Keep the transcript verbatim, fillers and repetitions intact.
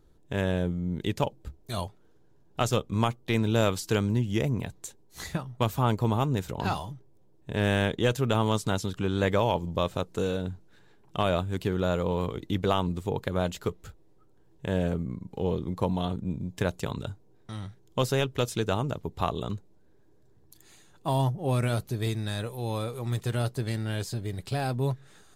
eh, i topp. Ja. Alltså Martin Lövström Nyänget. Ja. Var fan kommer han ifrån? Ja. Eh, jag trodde han var en sån här som skulle lägga av bara för att eh, ja, ja, hur kul är det och ibland få åka världscup eh, och komma trettionde. Mm. Och så helt plötsligt är han där på pallen. Ja, och Röte vinner, och om inte Röte vinner så vinner Kläbo.